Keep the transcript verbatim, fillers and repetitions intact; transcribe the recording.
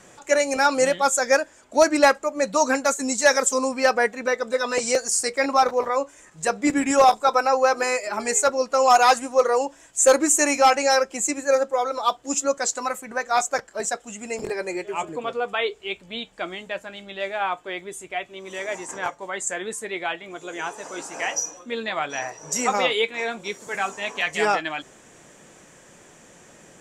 करेंगे ना, मेरे पास अगर कोई भी लैपटॉप में दो घंटा से नीचे अगर सोनू भैया बैटरी बैकअप देगा, मैं ये सेकंड बार बोल रहा हूँ, जब भी वीडियो आपका बना हुआ है मैं हमेशा बोलता हूँ और आज भी बोल रहा हूँ, सर्विस से रिगार्डिंग अगर किसी भी तरह से प्रॉब्लम आप पूछ लो, कस्टमर फीडबैक आज तक ऐसा कुछ भी नहीं मिलेगा नेगेटिव आपको। मतलब भाई एक भी कमेंट ऐसा नहीं मिलेगा आपको, एक भी शिकायत नहीं मिलेगा जिसमें आपको भाई सर्विस से रिगार्डिंग मतलब यहाँ से कोई शिकायत मिलने वाला है। जी हाँ, एक नजर हम गिफ्ट पे डालते हैं क्या क्या देने वाले।